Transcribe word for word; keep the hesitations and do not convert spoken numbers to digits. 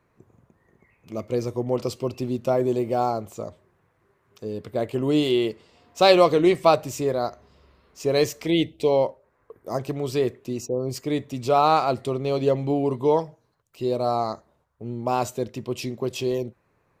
l'ha presa con molta sportività ed eleganza. Eh, perché anche lui, sai no, che lui infatti si era, si era iscritto, anche Musetti, si erano iscritti già al torneo di Amburgo, che era un master tipo cinquecento.